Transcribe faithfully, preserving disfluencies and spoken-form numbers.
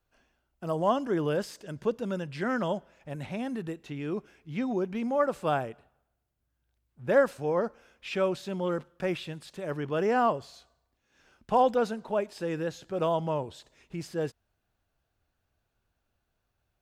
and a laundry list and put them in a journal and handed it to you, you would be mortified. Therefore, show similar patience to everybody else. Paul doesn't quite say this, but almost. He says,